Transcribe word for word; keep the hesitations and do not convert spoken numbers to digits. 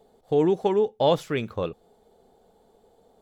সৰু সৰু অশৃঙ্খল